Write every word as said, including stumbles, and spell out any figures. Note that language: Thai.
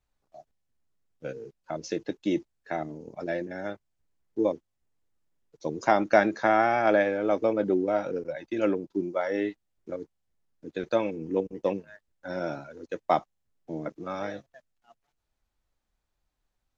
เอ่อข่าวเศรษฐกิจข่าวอะไรนะพวกสงครามการค้าอะไรแล้วเราก็มาดูว่าเออไอ้ที่เราลงทุนไว้เราเราจะต้องลงตรงไหนอ่าเราจะปรับพอร์ตน้อย